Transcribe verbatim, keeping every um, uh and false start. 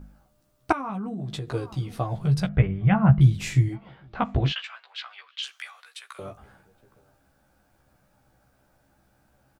大陆这个地方或者在北亚地区，它不是传统上有指标的这个